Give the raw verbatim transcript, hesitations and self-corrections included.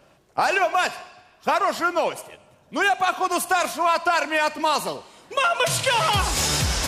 Алло, мать, хорошие новости. Ну, я, походу, старшего от армии отмазал. Мамочка!